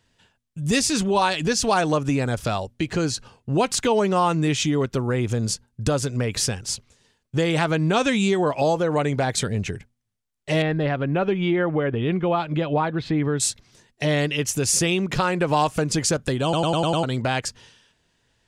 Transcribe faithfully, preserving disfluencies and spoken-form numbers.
This is why this is why I love the N F L, because what's going on this year with the Ravens doesn't make sense. They have another year where all their running backs are injured. And they have another year where they didn't go out and get wide receivers. And it's the same kind of offense, except they don't know running backs.